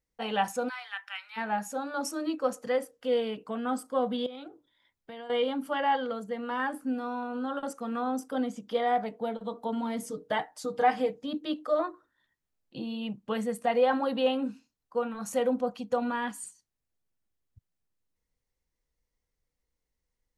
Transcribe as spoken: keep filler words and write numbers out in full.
de la zona de La Cañada. Son los únicos tres que conozco bien, pero de ahí en fuera los demás no, no los conozco, ni siquiera recuerdo cómo es su, ta- su traje típico y pues estaría muy bien conocer un poquito más.